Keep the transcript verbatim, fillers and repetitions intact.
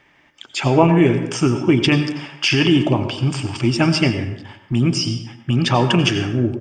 乔光岳，字惠真，直隶广平府肥乡县人，民籍，明朝政治人物、